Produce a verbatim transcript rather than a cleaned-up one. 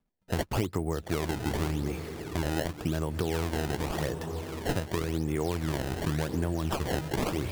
That paperwork loaded behind me, and a locked metal door rolled overhead, separating the ordinary from what no one could hope to see.